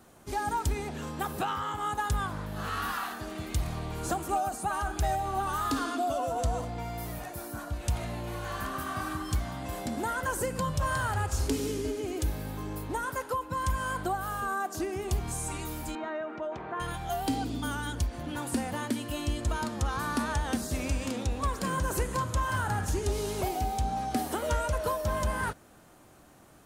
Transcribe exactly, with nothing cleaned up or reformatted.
Quero vir na palma da mão. São flores para o meu amor. Nada se compara a ti, nada comparado a ti. Se um dia eu voltar a amar, não será ninguém igual a ti. Mas nada se compara a ti, nada comparado.